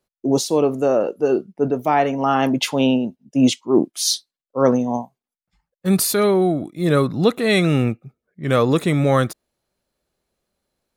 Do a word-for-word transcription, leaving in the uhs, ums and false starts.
was sort of the, the, the dividing line between these groups early on. And so, you know, looking, you know, looking more into